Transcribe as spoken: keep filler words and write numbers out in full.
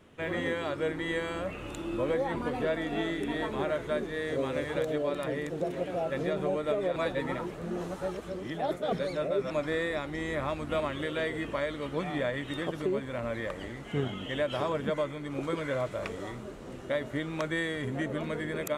माननीय आदरणीय भगतसिंग कोश्यारी जी जे महाराष्ट्राचे माननीय राज्यपाल आहेत त्यांच्यासोबत मध्ये आम्ही हा मुद्दा मांडलेला आहे की पायल गगोन जी आहे ती वेस्ट बेंगॉलची राहणारी आहे. गेल्या दहा वर्षापासून ती मुंबईमध्ये राहत आहे. काही फिल्ममध्ये हिंदी फिल्ममध्ये तिने